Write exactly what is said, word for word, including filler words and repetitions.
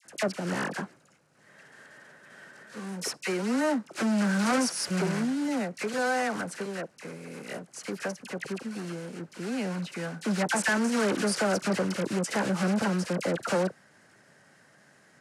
og bemærker. Spændende. Meget spændende. Det glæder jeg mig til at, øh, at se første kapitel i, øh, i det eventyr. Ja, og samtidig, du står også med den der irriterende håndbremse af et kort.